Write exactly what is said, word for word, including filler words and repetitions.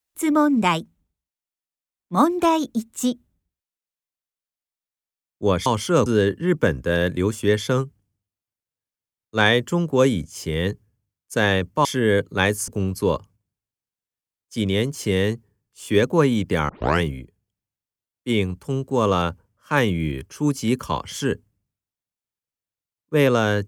問題。問題一。我是自日本的留学生。来中国以前，在报市来此工作。几年前学过一点汉语，并通过了汉语初级考试。为了